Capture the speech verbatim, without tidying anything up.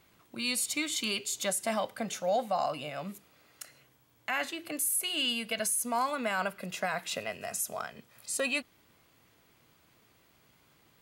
We use two sheets just to help control volume. As you can see, you get a small amount of contraction in this one. So you